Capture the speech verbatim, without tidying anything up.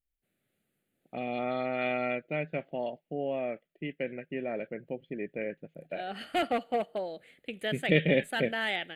อ่าถ้าเฉพาะพวกที่เป็นนักกีฬาหรือเป็นพวก cheerleader จะใส่ได้ เออ ถึงจะใส่ผมสั้นได้อะนะ